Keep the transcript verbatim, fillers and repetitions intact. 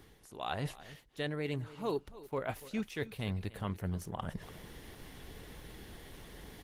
life, generating hope for a future king to come from his line.